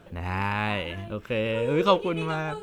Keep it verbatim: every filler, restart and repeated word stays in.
ได้โอเคขอบคุณมาก